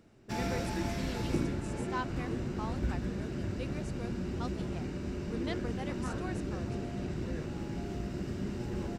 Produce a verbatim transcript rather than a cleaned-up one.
Remember, its root is to stop hair from falling by promoting vigorous growth of healthy hair. Remember that it restores color.